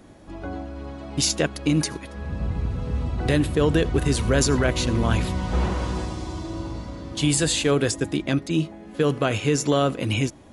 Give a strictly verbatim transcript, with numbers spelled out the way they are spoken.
He stepped into it, then filled it with his resurrection life. Jesus showed us that the empty, filled by his love and his